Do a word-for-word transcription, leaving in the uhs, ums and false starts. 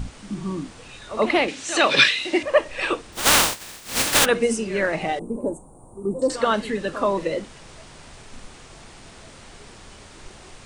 Mm-hmm. Okay, okay, so we've got a busy year ahead because we've just gone through the COVID.